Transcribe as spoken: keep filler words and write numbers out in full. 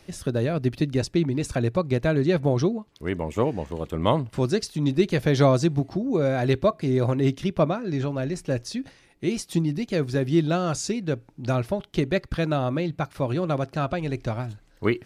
Ministre d'ailleurs, député de Gaspé et ministre à l'époque, Gaétan Lelièvre, bonjour. Oui, bonjour, bonjour à tout le monde. Il faut dire que c'est une idée qui a fait jaser beaucoup euh, à l'époque et on a écrit pas mal, les journalistes, là-dessus. Et c'est une idée que vous aviez lancée, de, dans le fond, que Québec prenne en main le Parc Forillon dans votre campagne électorale. Oui,